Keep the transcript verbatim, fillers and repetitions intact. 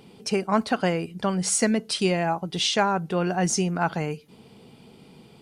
Il était enterré dans le cimetière de Shah Abdol Azim Arey.